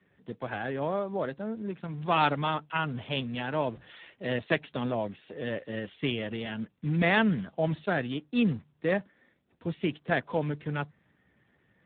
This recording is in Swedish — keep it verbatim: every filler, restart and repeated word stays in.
det på här. Jag har varit en liksom varma anhängare av eh, sexton-lags-serien. Eh, Men om Sverige inte på sikt här kommer kunna